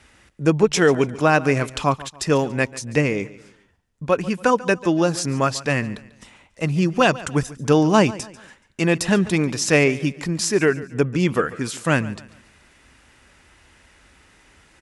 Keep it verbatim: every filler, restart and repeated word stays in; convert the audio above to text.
The butcher would gladly have talked till next day, but he felt that the lesson must end, and he wept with delight in attempting to say he considered the beaver his friend.